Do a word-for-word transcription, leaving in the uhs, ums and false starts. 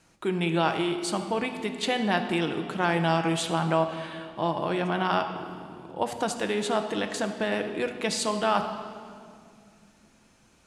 kunniga i, som på riktigt känner till Ukraina och Ryssland. Och, och, och jag menar, oftast är det ju så att till exempel yrkessoldat